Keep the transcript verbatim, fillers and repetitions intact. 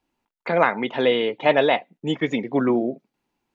ข้างหลังมีทะเลแค่นั้นแหละนี่คือสิ่งที่กูรู้